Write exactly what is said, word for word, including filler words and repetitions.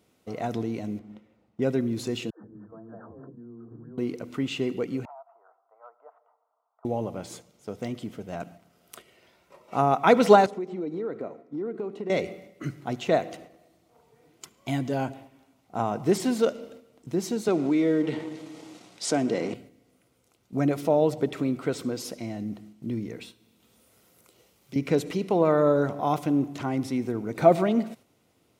Adley and the other musicians. I hope you really appreciate what you have here. They are a gift to all of us. So thank you for that. Uh, I was last with you a year ago. A year ago today, I checked. And uh, uh, this is a this is a weird Sunday when it falls between Christmas and New Year's. Because people are oftentimes either recovering